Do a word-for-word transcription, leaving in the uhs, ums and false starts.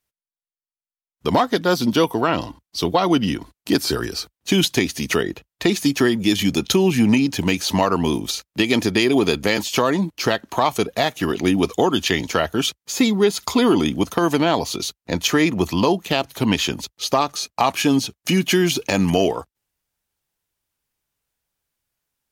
The market doesn't joke around, so why would you? Get serious. Choose Tasty Trade. Tasty Trade gives you the tools you need to make smarter moves. Dig into data with advanced charting, track profit accurately with order chain trackers, see risk clearly with curve analysis, and trade with low-capped commissions, stocks, options, futures, and more.